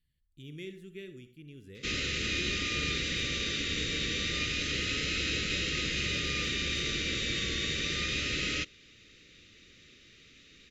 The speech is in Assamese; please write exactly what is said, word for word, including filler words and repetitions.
ইমেইল যোগে উইকিনিউজে